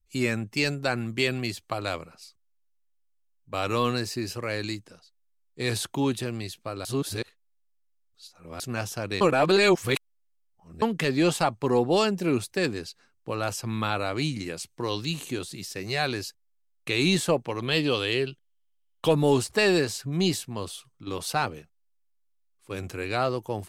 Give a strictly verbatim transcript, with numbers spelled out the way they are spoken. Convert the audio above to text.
y entiendan bien mis palabras. Varones israelitas, escuchen mis palabras. Que Dios aprobó entre ustedes por las maravillas, prodigios y señales que hizo por medio de él, como ustedes mismos lo saben. Fue entregado con